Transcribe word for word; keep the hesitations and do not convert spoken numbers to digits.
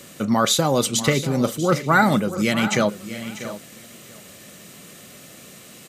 of Marcellus was taken in the fourth round of the N H L.